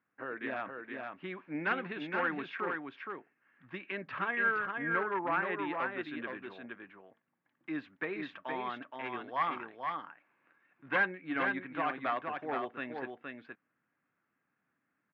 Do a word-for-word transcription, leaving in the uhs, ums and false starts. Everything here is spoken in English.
Heard, yeah, yeah, heard, yeah. He none he, of his story, was, his story true. was true. The entire, the entire notoriety, notoriety of, this individual of this individual is based, is based on, on a lie. A lie. Then you know then, you can talk, you know, about, you can talk the about the horrible things, horrible that, things that